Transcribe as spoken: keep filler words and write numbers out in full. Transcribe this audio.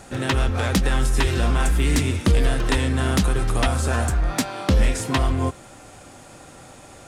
Never back down, still on my feet. In a day now, cut the cross out. Make small move.